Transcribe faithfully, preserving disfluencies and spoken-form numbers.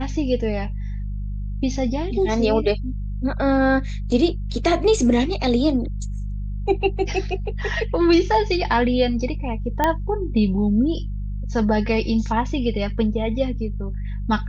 Kasih gitu ya. Bisa jadi ya kan, sih. Ya udah. Uh, jadi kita nih sebenarnya alien. Bisa sih alien. Jadi kayak kita pun di bumi sebagai invasi gitu ya, penjajah gitu. Maka